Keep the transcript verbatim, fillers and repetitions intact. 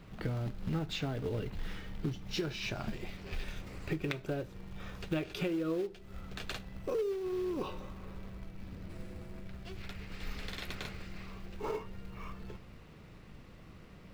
God, not shy, but like, it was just shy. Picking up that, that K O. Oh.